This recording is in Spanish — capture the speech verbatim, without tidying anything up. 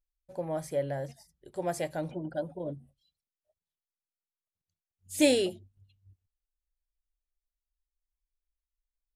como hacia las, como hacia Cancún, Cancún. Sí,